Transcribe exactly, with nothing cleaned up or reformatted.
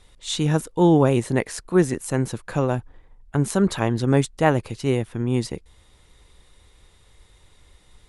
She has always an exquisite sense of colour and sometimes a most delicate ear for music.